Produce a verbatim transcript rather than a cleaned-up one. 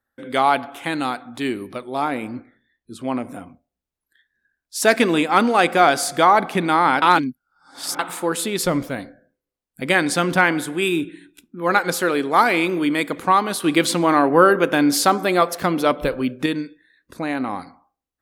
God cannot do, but lying is one of them. Secondly, unlike us, God cannot foresee something. Again, sometimes we, we're not necessarily lying. We make a promise, we give someone our word, but then something else comes up that we didn't plan on.